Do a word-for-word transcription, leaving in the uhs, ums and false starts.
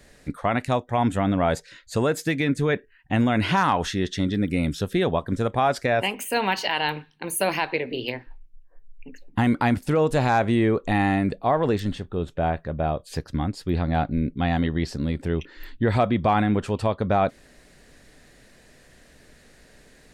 and chronic health problems are on the rise. So let's dig into it and learn how she is changing the game. Sophia, welcome to the podcast. Thanks so much, Adam. I'm so happy to be here. Thanks. I'm I'm thrilled to have you, and our relationship goes back about six months. We hung out in Miami recently through your hubby, Bonin, which we'll talk about.